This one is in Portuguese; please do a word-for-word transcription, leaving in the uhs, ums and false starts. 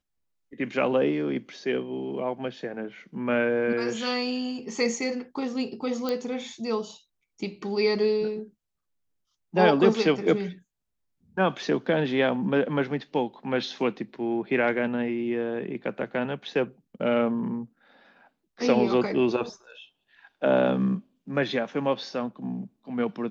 E, tipo, já leio e percebo algumas cenas, mas... Mas em... sem ser com as, li... com as letras deles. Tipo, ler... Não, eu, eu percebo... Eu... Não, percebo kanji, yeah, mas, mas muito pouco. Mas se for, tipo, hiragana e, uh, e katakana, percebo. Um, que são Ai, os, okay. outros, os obsessores. Um, mas, já, yeah, foi uma obsessão com, com o meu por